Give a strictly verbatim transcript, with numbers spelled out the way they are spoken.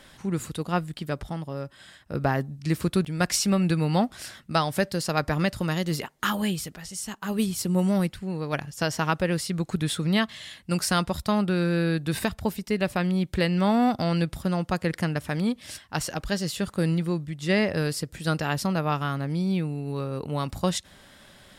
Le photographe, vu qu'il va prendre euh, bah, les photos du maximum de moments, bah, en fait, ça va permettre aux mariés de se dire « Ah oui, il s'est passé ça, ah oui, ce moment et tout. » Voilà, ça, ça rappelle aussi beaucoup de souvenirs. Donc, c'est important de, de faire profiter de la famille pleinement en ne prenant pas quelqu'un de la famille. Après, c'est sûr que niveau budget, euh, c'est plus intéressant d'avoir un ami ou, euh, ou un proche.